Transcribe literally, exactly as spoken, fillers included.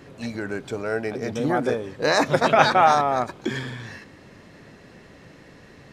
eager to, to learn and, and to hear that.